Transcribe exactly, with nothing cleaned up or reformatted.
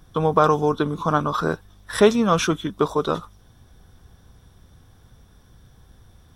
به ما برآورده میکنن آخه. خیلی ناشکرید به خدا.